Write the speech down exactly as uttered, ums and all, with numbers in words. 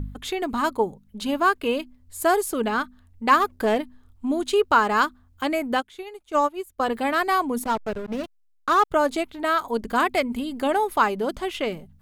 દક્ષિણ ભાગો જેવા કે સરસુના, ડાકઘર, મુચીપારા અને દક્ષિણ ચોવીસ પરગણાના મુસાફરોને આ પ્રોજેક્ટના ઉદ્ઘાટનથી ઘણો ફાયદો થશે.